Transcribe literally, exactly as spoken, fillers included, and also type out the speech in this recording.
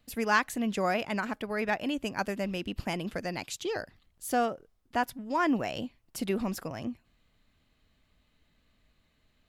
relax and enjoy and not have to worry about anything other than maybe planning for the next year. So that's one way to do homeschooling.